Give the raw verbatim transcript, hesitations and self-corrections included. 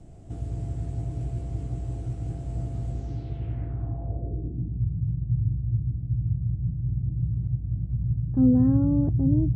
Allow any